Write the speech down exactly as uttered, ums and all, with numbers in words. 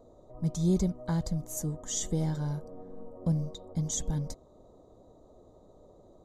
mit jedem Atemzug schwerer und entspannter.